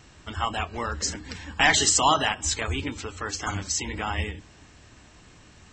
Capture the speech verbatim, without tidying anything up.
on how that works. And I actually saw that in Skowhegan for the first time. I've seen a guy